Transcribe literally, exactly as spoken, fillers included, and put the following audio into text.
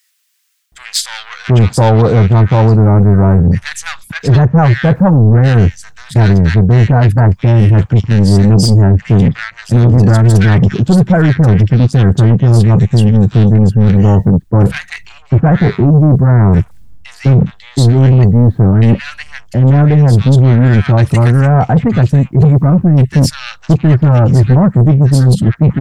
To install Word, to install Word, uh, to install Word on Android Rising. That's how, that's, and that's how, rare, that's how rare that is. That those guys back then had computers and nobody has things. And A J Brown has an opportunity. So does Tyreek Hill, just to be fair. Tyreek Hill has an opportunity to do the same thing as the Dolphins. But the fact that A J Brown is able to do so, and, and now they have D J Reed and Sauce Gardner out, I think, I think, if you honestly, with this, uh, this mark, I think he's going to